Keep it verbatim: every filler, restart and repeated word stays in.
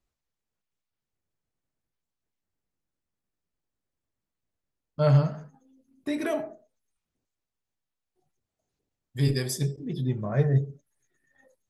Aham. Tem grama. Vê, deve ser bonito demais, né?